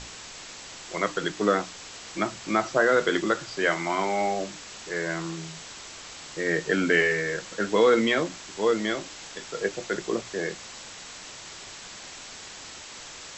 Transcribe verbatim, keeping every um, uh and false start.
una película, una, una saga de películas que se llamó eh, eh, el de El juego del miedo, el juego del miedo, esta- estas películas que